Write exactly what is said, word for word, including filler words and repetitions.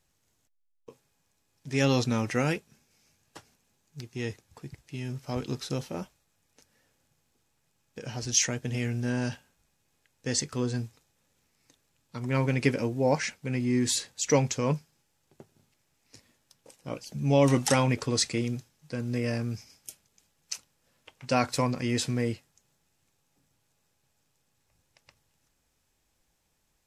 The yellow's now dry. Give you a quick view of how it looks so far. Bit of hazard striping here and there. Basic colours in. I'm now going to give it a wash. I'm going to use Strong Tone. Now it's more of a browny colour scheme than the um, dark tone that I use for me.